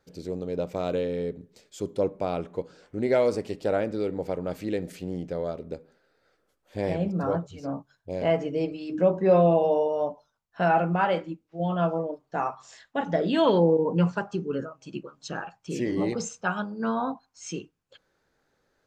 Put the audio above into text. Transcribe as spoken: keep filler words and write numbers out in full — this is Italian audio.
secondo me, da fare sotto al palco. L'unica cosa è che chiaramente dovremmo fare una fila infinita, guarda. Eh, Eh, purtroppo sì. immagino, Eh. eh, ti devi proprio armare di buona volontà. Guarda, io ne ho fatti pure tanti di concerti, ma Sì? quest'anno sì.